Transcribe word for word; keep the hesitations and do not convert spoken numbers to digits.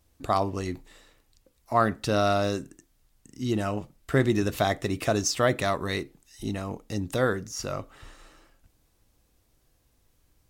probably aren't, uh, you know, privy to the fact that he cut his strikeout rate, you know, in thirds. So